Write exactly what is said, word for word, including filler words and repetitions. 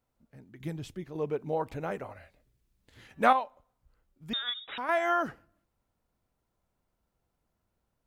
and begin to speak a little bit more tonight on it. Now, the entire